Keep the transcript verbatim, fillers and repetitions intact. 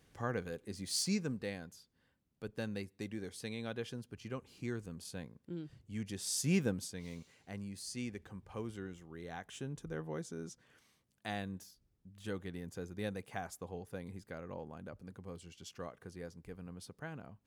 part of it is you see them dance, but then they, they do their singing auditions, but you don't hear them sing. Mm. You just see them singing, and you see the composer's reaction to their voices. And Joe Gideon says at the end they cast the whole thing. He's got it all lined up, and the composer's distraught because he hasn't given him a soprano.